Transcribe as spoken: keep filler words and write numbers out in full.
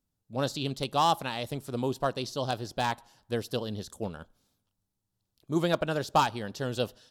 want to see him take off, and I think for the most part, they still have his back. They're still in his corner. Moving up another spot here in terms of